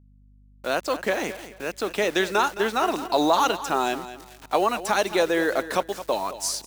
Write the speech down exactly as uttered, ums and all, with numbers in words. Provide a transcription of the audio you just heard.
That's okay. That's okay. There's not there's not a, a lot of time. I want to tie together a couple thoughts